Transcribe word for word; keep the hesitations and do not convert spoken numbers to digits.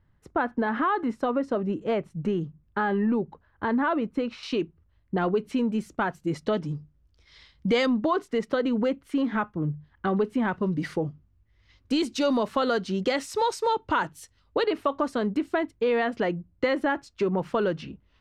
Dis part na how the surface of the earth dey and look and how e take shape na wetin dis part dey study. Dem both dey study wetin happen and wetin happen before. Dis geomorphology get small small parts wey dey focus on different areas like desert geomorphology,